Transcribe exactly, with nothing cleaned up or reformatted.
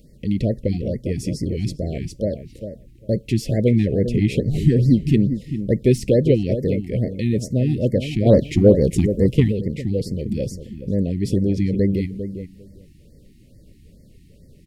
and you talked about like the S E C West bias, but like just having that rotation where you can, like this schedule, I think, uh, and it's not like a shot at Georgia. It's like they can't really control some of this, and then obviously losing a big game.